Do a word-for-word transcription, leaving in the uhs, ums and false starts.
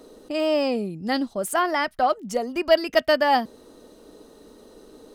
ಹೇ ನನ್ ಹೊಸಾ ಲ್ಯಾಪ್‌ಟಾಪ್ ಜಲ್ದಿ ಬರ್ಲಿಕತ್ತದ.